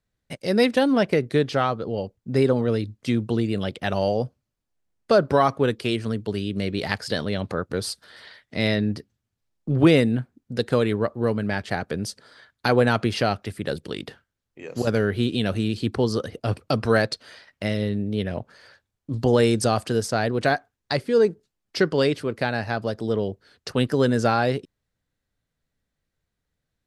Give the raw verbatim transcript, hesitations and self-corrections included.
And they've done like a good job. Well, they don't really do bleeding like at all, but Brock would occasionally bleed, maybe accidentally on purpose. And when the Cody Roman match happens, I would not be shocked if he does bleed. Yes. Whether he, you know, he he pulls a, a, a Brett and, you know, blades off to the side, which I, I feel like Triple H would kind of have like a little twinkle in his eye.